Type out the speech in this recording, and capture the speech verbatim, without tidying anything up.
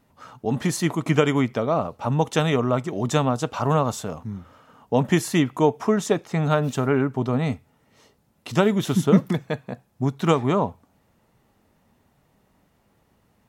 원피스 입고 기다리고 있다가 밥 먹자는 연락이 오자마자 바로 나갔어요. 음. 원피스 입고 풀 세팅한 저를 보더니 기다리고 있었어요? 묻더라고요.